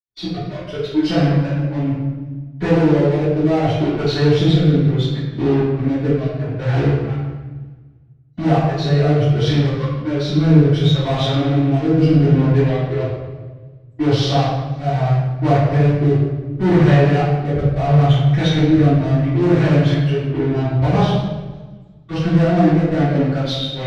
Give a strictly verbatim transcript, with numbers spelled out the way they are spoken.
Siinä tapauksessa lisääminen on perillä otettu väärästi, että se ei ole sisällöllisesti liittynyt demokratian häiriömään. Ja että se ei ainoastaan silloin mielessä merkityksessä, vaan se on nimenomaan yksinkin motivaatio, jossa vaikka joku urheilija lopettaa omansa kesken ilmaa, niin urheilemiseksi syntyy näin paras, koska ne on ketään kanssa